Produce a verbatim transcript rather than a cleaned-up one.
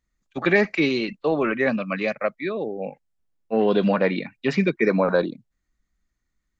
¿Tú crees que todo volvería a la normalidad rápido o, o demoraría? Yo siento que demoraría.